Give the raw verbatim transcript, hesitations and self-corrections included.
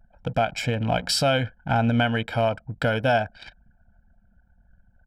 the battery in like so, and the memory card will go there.